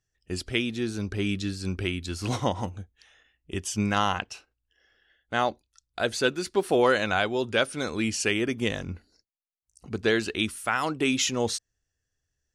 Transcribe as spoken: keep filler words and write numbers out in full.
is pages and pages and pages long. It's not. Now, I've said this before, and I will definitely say it again, but there's a foundational